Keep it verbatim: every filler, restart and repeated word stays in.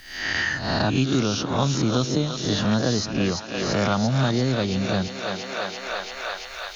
Capítulos once y doce de Sonata de Estío, de Ramón María de Valle Inclán.